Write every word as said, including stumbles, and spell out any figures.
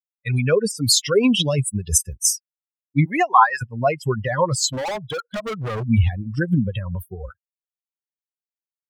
and we noticed some strange lights in the distance. We realized that the lights were down a small dirt-covered road we hadn't driven down before.